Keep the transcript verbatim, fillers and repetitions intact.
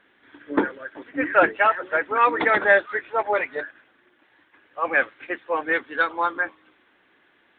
Just a chopping site. Well, I'm going to fix it up with again. I'm going to have a piss bomb there if you don't mind, man.